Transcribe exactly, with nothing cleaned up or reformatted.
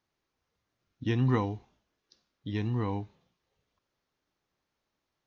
银柔，银柔